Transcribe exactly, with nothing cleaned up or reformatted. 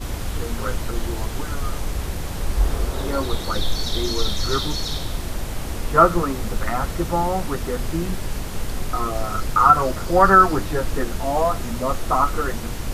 Anyway, so you were winner. Yeah, with like they were dribble, juggling the basketball with their feet. Uh, Otto Porter was just in awe. He loved soccer and